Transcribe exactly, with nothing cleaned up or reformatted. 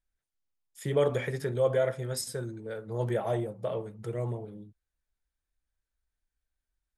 في برضه حتة اللي هو بيعرف يمثل ان هو بيعيط بقى، والدراما وال...